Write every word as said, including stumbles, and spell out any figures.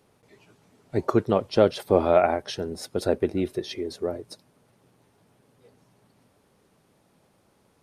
I could not judge for her actions, but I believe that she is right.